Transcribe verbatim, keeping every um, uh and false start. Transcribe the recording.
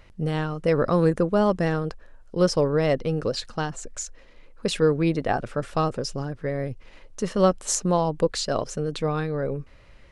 Now there were only the well-bound, little-read English classics, which were weeded out of her father's library to fill up the small bookshelves in the drawing-room.